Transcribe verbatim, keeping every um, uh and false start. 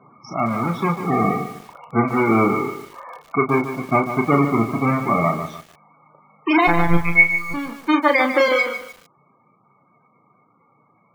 あの、私はこう、全部、que te explicar que los tipos de cuadrados. Diferente